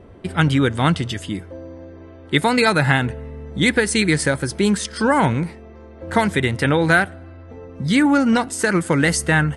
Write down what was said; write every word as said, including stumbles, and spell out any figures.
take undue advantage of you. If on the other hand, you perceive yourself as being strong, confident and all that, you will not settle for less than